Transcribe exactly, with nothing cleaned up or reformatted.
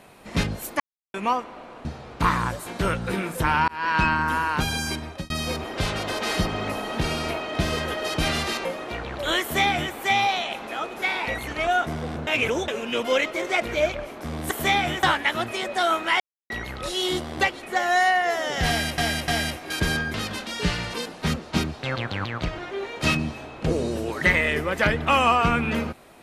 スタッフもバツンさうせえうせえどんだそれをだけど登れてるだってうせえそんなこと言うとお前きったきた俺はジャイアン